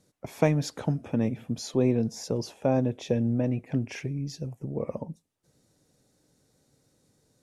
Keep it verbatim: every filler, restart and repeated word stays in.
A famous company from Sweden sells furniture in many countries of the world.